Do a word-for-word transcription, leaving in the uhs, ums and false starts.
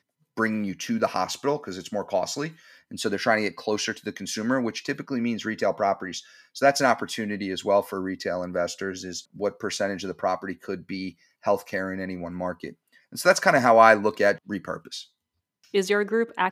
bringing you to the hospital because it's more costly. And so they're trying to get closer to the consumer, which typically means retail properties. So that's an opportunity as well for retail investors, is what percentage of the property could be healthcare in any one market. And so that's kind of how I look at repurpose. Is your group